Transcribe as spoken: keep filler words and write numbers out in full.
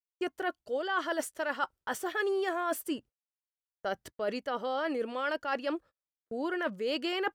यत्र कोलाहलस्तरः असहनीयः अस्ति, तत् परितः निर्माणकार्यं पूर्णवेगेन